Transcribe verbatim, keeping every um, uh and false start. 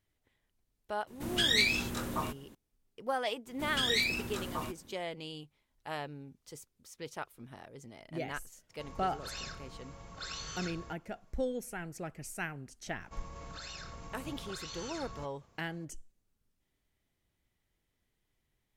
But really, well, it now is the beginning of his journey um, to s- split up from her, isn't it? And yes, that's going to cause a lot of complication. I mean, I ca- Paul sounds like a sound chap. I think he's adorable. And